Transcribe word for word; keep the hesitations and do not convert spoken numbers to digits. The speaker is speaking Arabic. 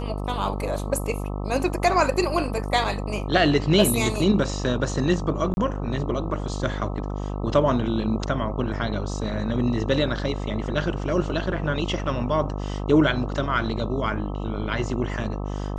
المجتمع وكده عشان بس تفرق. لو انت بتتكلم على الاثنين قول انت بتتكلم على الاثنين. لا الاثنين بس يعني الاثنين بس بس النسبه الاكبر النسبه الاكبر في الصحه وكده، وطبعا المجتمع وكل حاجه. بس انا بالنسبه لي انا خايف يعني في الاخر في الاول في الاخر احنا هنعيش احنا من بعض، يولع المجتمع اللي جابوه على اللي عايز يقول حاجه.